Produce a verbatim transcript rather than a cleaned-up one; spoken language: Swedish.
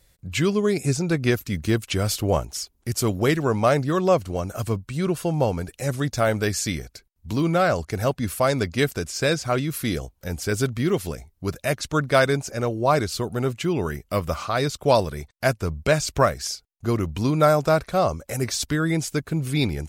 Jewelry isn't a gift you give just once. It's a way to remind your loved one of a beautiful moment every time they see it. Blue Nile can help you find the gift that says how you feel and says it beautifully, with expert guidance and a wide assortment of jewelry of the highest quality at the best price. Go to Blue Nile dot com and experience the convenience